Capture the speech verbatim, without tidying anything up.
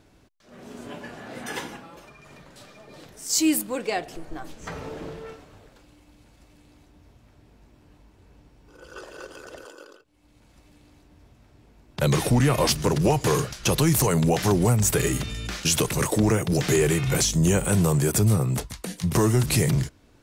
Cheeseburger, Lieutenant. E mërkurja është për Whopper, që ato I thojmë Whopper Wednesday. Çdo të mërkure, Whopperi veç një e nëntëdhjetë e nëntë. Burger King.